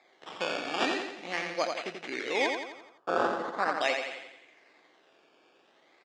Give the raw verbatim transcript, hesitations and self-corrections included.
turn and what to do. Um, it's kind of like